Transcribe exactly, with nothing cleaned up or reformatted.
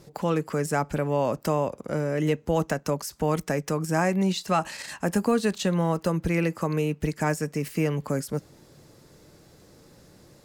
koliko je zapravo to e, ljepota tog sporta i tog zajedništva, a također ćemo tom prilikom i prikazati film kojeg smo